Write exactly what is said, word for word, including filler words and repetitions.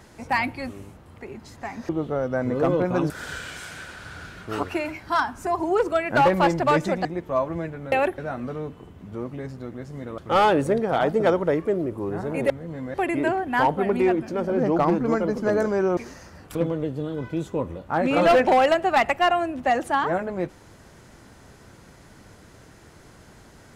Thank you Tej, thank you. దాన్ని complaint. Okay, హా so who is going to talk first about చోటా? Basically problem ఏంటంటే కదా అందరూ జోకులు వేసి జోకులు వేసి మీరు ఆ నిజంగా ఐ థింక్ అది కూడా అయిపోయింది మీకు. నిజంగా పడిందో నా కాంప్లిమెంట్ ఇచ్చినా సరే జోక్ కాంప్లిమెంట్ ఇచ్చినా కానీ మీరు కాంప్లిమెంట్ ఇచ్చినా మీరు తీసుకోవట్లేదు. మీలో బోల్డ్ అంత వెటకారం ఉంది తెలుసా? ఏమంటే మీరు